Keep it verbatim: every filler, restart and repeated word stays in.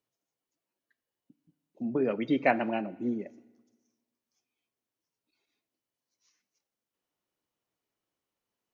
ผมเบื่อวิธีการทำงานของพี่อ่ะ